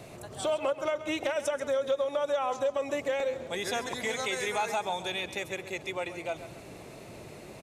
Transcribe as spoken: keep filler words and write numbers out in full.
ਸੋ ਮਤਲਬ ਕੀ ਕਹਿ ਸਕਦੇ ਹੋ ਜਦੋਂ ਉਹਨਾਂ ਦੇ ਆਪਦੇ ਬੰਦੇ ਕਹਿ ਰਹੇ ਭਾਈ ਸਾਹਿਬ ਫਿਰ ਕੇਜਰੀਵਾਲ ਸਾਹਿਬ ਆਉਂਦੇ ਨੇ ਇੱਥੇ ਫਿਰ ਖੇਤੀਬਾੜੀ ਦੀ ਗੱਲ